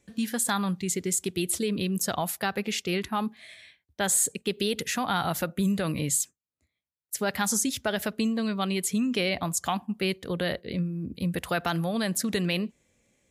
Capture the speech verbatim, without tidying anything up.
tiefer sind und die sich das Gebetsleben eben zur Aufgabe gestellt haben, dass Gebet schon auch eine Verbindung ist. Zwar keine so sichtbare Verbindung, wenn ich jetzt hingehe ans Krankenbett oder im, im betreubaren Wohnen zu den Menschen,